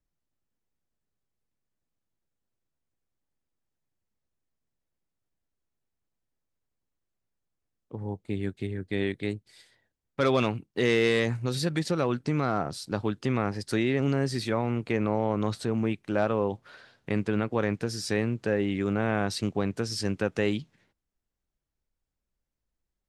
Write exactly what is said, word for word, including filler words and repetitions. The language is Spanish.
Ok, ok, ok, ok. Pero bueno, eh, no sé si has visto las últimas, las últimas. Estoy en una decisión que no, no estoy muy claro entre una cuarenta sesenta y una cincuenta sesenta Ti.